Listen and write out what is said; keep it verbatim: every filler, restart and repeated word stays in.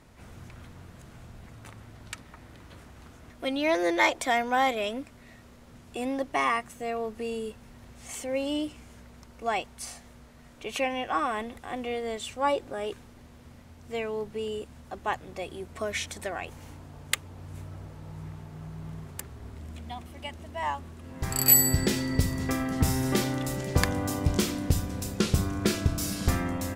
When you're in the nighttime riding, in the back there will be three lights. To turn it on, under this right light, there will be a button that you push to the right. And don't forget the bell.